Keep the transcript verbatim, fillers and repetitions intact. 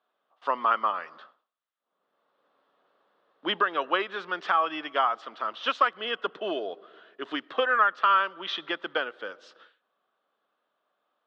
from my mind. We bring a wages mentality to God sometimes, just like me at the pool. If we put in our time, we should get the benefits.